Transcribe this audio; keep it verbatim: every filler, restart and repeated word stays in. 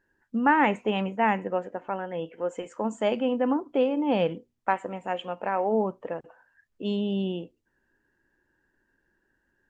Mas tem amizades, igual você tá falando aí, que vocês conseguem ainda manter, né? Passa mensagem uma pra outra. E